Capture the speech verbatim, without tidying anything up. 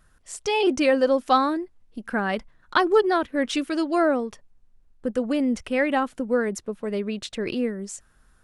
"Stay, dear little fawn," he cried. "I would not hurt you for the world." But the wind carried off the words before they reached her ears.